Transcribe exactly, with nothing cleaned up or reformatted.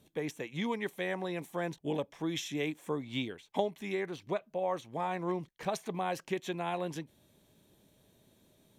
space that you and your family and friends will appreciate for years. Home theaters, wet bars, wine rooms, customized kitchen islands, and